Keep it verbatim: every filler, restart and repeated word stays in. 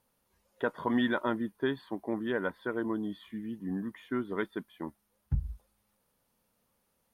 Quatre mille invités sont conviés à la cérémonie suivie d'une luxueuse réception.